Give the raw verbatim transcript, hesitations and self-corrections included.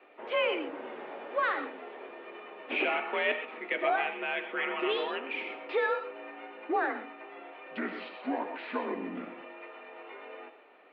two, one. Shockwave, you get behind that green one on orange. Two, one. Destruction.